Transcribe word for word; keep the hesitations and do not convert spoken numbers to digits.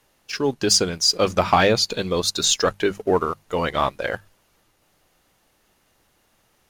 Cultural dissonance of the highest and most destructive order going on there.